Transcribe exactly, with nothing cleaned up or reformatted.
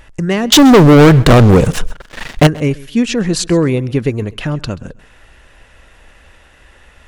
Imagine the war done with, and a future historian giving an account of it.